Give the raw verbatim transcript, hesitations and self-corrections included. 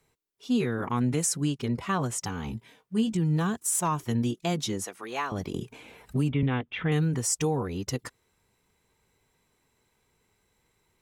Here on This Week in Palestine, we do not soften the edges of reality. We do not trim the story to